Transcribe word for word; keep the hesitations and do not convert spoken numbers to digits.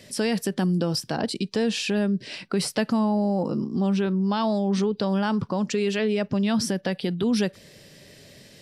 co ja chcę tam dostać i też jakoś z taką może małą żółtą lampką, czy jeżeli ja poniosę takie duże